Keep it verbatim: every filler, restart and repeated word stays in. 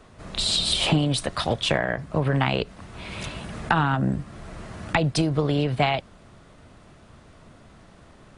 change the culture overnight. Um, I do believe that